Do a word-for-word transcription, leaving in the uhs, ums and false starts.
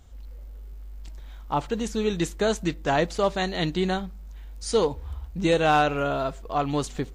After this we will discuss the types of an antenna. So there are uh, almost fifty